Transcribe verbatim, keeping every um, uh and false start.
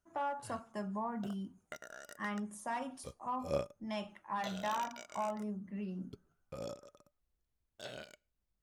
Parts of the body and sides of neck are dark olive green.